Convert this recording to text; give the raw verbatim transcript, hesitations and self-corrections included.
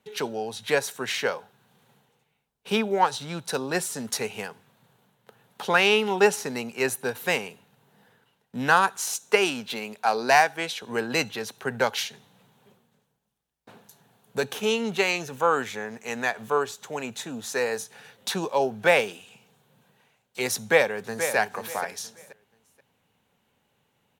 rituals just for show. He wants you to listen to him. Plain listening is the thing, not staging a lavish religious production. The King James Version in that verse twenty-two says, to obey is better than better sacrifice. Than